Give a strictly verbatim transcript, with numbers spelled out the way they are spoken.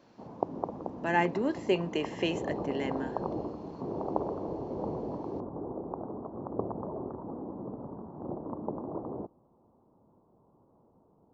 but I do think they face a dilemma.